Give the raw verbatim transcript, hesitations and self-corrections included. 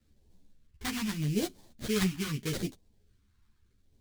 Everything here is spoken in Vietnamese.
Theo ngân hàng Nhà nước, tiền gửi về dịch